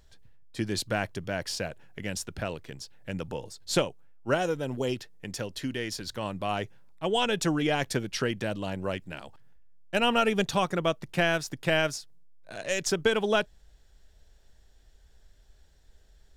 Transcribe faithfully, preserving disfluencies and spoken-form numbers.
to this back-to-back set against the Pelicans and the Bulls. So rather than wait until two days has gone by, I wanted to react to the trade deadline right now. And I'm not even talking about the Cavs. The Cavs, uh, it's a bit of a let.